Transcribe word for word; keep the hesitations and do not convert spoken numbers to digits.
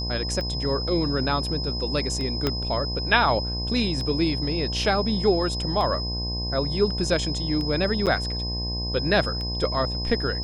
I had accepted your own renouncement of the legacy in good part, but now, please believe me, it shall be yours tomorrow. I'll yield possession to you whenever you ask it, but never to Arthur Pickering.